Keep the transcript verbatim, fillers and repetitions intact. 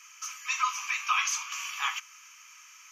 Middels bit dice.